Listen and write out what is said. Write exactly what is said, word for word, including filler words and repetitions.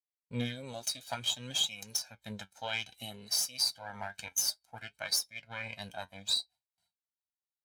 New multifunction machines have been deployed in C-store markets supported by Speedway and others.